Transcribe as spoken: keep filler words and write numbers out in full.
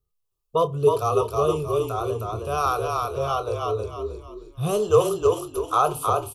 بابليك على برايفت على البتاع على البتاع على ال- هل اختك عارفه